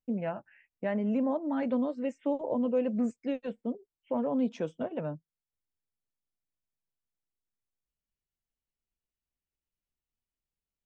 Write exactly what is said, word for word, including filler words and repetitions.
ya. Yani limon, maydanoz ve su, onu böyle bızlıyorsun. Sonra onu içiyorsun, öyle mi?